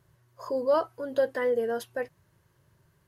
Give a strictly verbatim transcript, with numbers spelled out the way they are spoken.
Jugó un total de dos partidos.